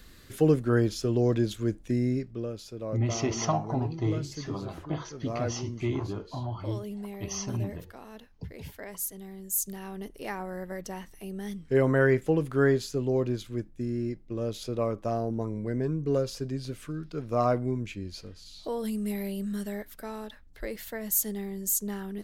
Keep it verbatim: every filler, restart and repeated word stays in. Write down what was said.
Full of grace, the Lord is with thee. Blessed art thou. Mais c'est sans compter sur la perspicacité de Henri Holy Mary, et Mother of God, pray for us sinners, now and at the hour of our death. Amen. Hail Mary, full of grace, the Lord is with thee. Blessed art thou among women. Blessed is the fruit of thy womb, Jesus. Holy Mary, Mother of God, pray for us sinners, now and at